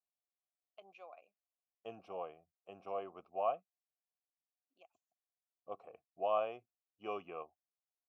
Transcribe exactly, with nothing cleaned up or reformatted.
Enjoy. Enjoy. Enjoy with Y? Yes. Okay. Y, yo-yo.